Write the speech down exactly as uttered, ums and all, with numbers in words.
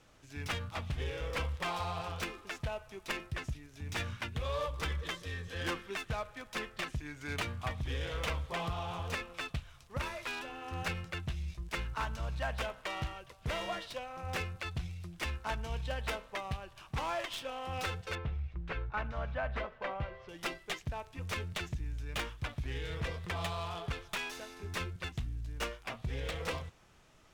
A pair of palms. You fi stop your criticism. No criticism. You fi stop your criticism. A pair of palms. Right shot. I know Jaja fault. Flower shot. I know Jaja fault. Oil shot. I know Jaja fault. So you fi stop your criticism. A pair of palms. Stop your criticism. A pair of